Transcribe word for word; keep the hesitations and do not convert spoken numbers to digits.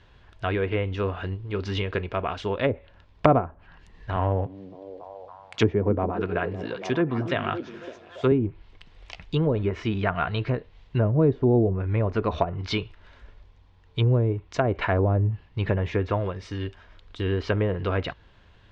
然后有一天你就很有自信的跟你爸爸说，哎、欸，爸爸，然后就学会爸爸这个单词了，绝对不是这样啦。所以英文也是一样啦，你可能会说我们没有这个环境，因为在台湾你可能学中文是就是身边的人都在讲。